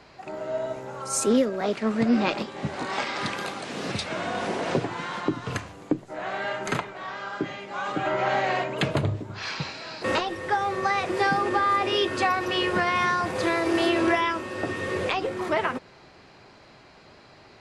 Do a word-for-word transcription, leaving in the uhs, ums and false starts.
See you later, Renee. Ain't gonna let nobody turn me round, turn me round. Ain't quit on